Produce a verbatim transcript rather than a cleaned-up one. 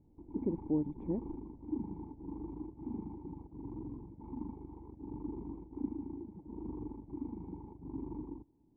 You could afford a trip.